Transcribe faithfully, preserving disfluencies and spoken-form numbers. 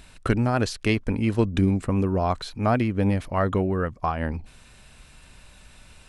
could not escape an evil doom from the rocks, not even if Argo were of iron.